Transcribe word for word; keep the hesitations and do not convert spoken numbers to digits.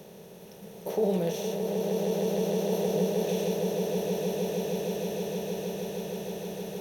Komisch.